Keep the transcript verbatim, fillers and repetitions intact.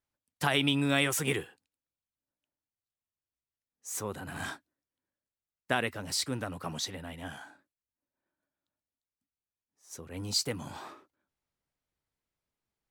タイミングが良すぎる。そうだな。誰かが仕組んだのかもしれないな。それにしても